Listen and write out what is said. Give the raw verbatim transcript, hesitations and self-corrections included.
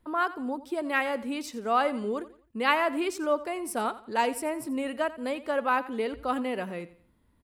क मुख्य न्यायाधीश रॉय मूर न्यायाधीश लोकनिसँ लाइसेंस निर्गत नहि करबाक लेल कहने रहथि।